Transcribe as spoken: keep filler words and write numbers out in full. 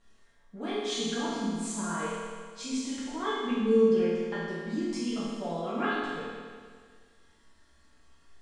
When she got inside, she stood quite bewildered at the beauty of all around her.